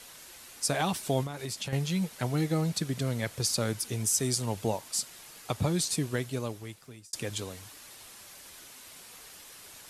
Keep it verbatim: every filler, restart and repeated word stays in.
So our format is changing, and we're going to be doing episodes in seasonal blocks, opposed to regular weekly scheduling.